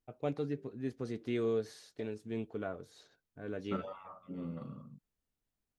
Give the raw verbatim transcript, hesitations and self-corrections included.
¿A cuántos dispo- dispositivos tienes vinculados a la Gym? Ah, mm,